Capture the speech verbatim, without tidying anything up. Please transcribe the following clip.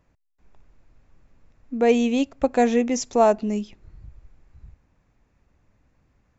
боевик покажи бесплатный